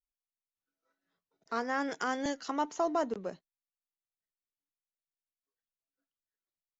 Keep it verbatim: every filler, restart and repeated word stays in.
Анан аны камап салбадыбы.